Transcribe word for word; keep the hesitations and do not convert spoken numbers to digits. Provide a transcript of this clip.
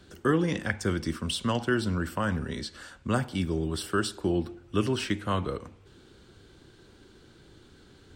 Early activity from smelters and refineries, Black Eagle was first called Little Chicago.